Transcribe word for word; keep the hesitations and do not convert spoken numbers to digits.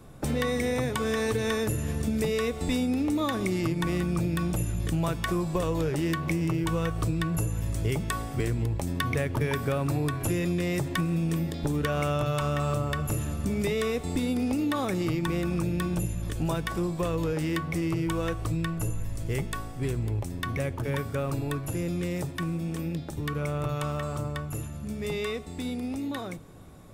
මේවර මේ පින්මයි මෙන් මතු භවයේදීවත් එක් වෙමු දැකගමු දෙනෙත් පුරා මේ පින්මයි මෙන් මතු භවයේදීවත් එක් වෙමු දැකගමු දෙනෙත් පුරා මේ පින්මයි